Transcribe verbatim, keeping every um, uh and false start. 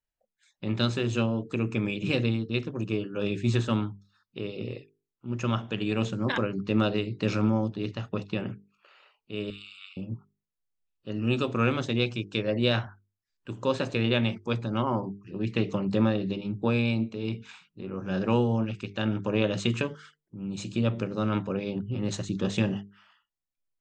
Entonces yo creo que me iría de, de esto porque los edificios son eh, mucho más peligrosos, ¿no? Por el tema de terremoto y estas cuestiones. Eh, el único problema sería que quedaría, tus cosas quedarían expuestas, ¿no? Viste, con el tema del delincuente, de los ladrones que están por ahí al acecho, ni siquiera perdonan por ahí en, en esas situaciones.